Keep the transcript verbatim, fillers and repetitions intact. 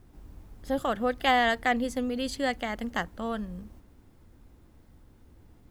ฉันขอโทษแกแล้วกันที่ฉันไม่ได้เชื่อแกตั้งแต่ต้น